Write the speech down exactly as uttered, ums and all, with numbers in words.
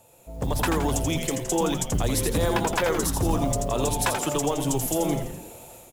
My spirit was weak and poorly. I used to air when my parents called me. I lost touch with the ones who were for me.